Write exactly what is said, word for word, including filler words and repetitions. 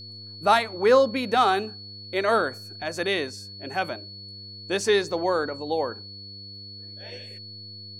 Thy will be done in earth as it is in heaven. This is the word of the Lord.